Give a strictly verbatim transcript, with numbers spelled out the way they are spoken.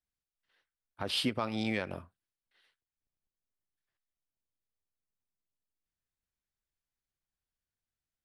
还西方音乐呢？